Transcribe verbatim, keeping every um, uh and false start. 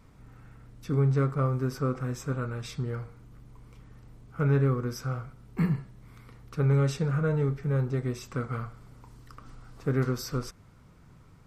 죽은 자 가운데서 다시 살아나시며 하늘에 오르사 전능하신 하나님 우편에 앉아 계시다가 저리로서